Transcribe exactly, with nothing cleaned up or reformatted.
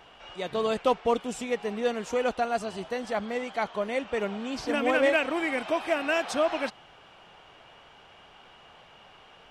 Y a todo esto, Portu sigue tendido en el suelo, están las asistencias médicas con él, pero ni se mira, mueve. Mira, mira, Rüdiger coge a Nacho porque...